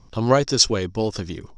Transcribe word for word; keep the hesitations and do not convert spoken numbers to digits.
Come right this way, both of you.